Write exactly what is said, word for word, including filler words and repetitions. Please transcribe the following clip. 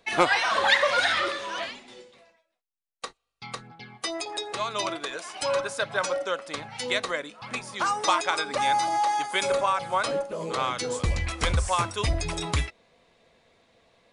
Y'all know what it is. This September thirteenth. Get ready. P C U's back at it again. You been to part one? Uh, been to part two?